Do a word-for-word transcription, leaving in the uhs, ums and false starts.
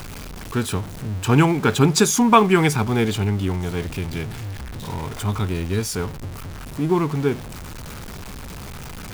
그렇죠. 음. 전용, 그러니까 전체 순방 비용의 사분의 일이 전용기 이용료다 이렇게 이제 어, 정확하게 얘기했어요. 이거를 근데